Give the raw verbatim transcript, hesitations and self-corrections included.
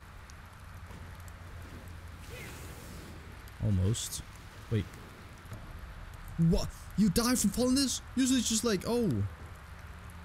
Almost. Wait. What? You died from falling this? Usually it's just like, oh.